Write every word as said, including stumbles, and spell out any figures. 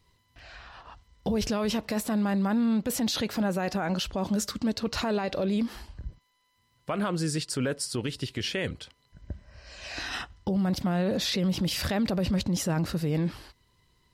Oh, ich glaube, ich habe gestern meinen Mann ein bisschen schräg von der Seite angesprochen. Es tut mir total leid, Olli. Wann haben Sie sich zuletzt so richtig geschämt? Oh, manchmal schäme ich mich fremd, aber ich möchte nicht sagen, für wen.